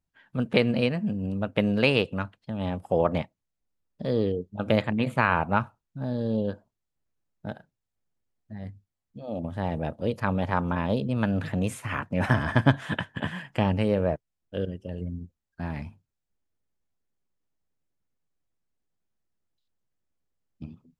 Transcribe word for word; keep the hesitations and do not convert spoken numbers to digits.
มันเป็นไอ้นั่นมันเป็นเลขเนาะใช่ไหมครับโค้ดเนี่ยเออมันเป็นคณิตศาสตร์เนาะเออเออใช่โอ้ใช่แบบเอ้ยทำไปทำมาเอ้ยนี่มันคณิตศาสตร์นี่หว่าการที่จะแบบเออจะเรียนได้